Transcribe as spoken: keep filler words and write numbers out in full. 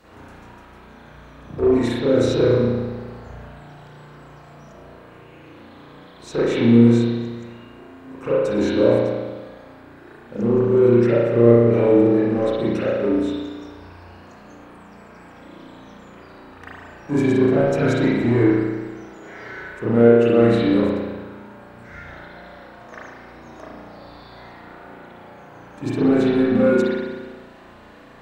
Police Class seven. Section was clocked to this loft, and all the birds were trapped for open hole in nice big trap doors. This is a fantastic view from Eric's racing loft. Just imagine them birds